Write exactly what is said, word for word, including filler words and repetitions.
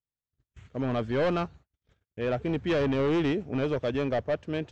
kama unavyoona. E, lakini pia eneo hili unaweza ukajenga apartment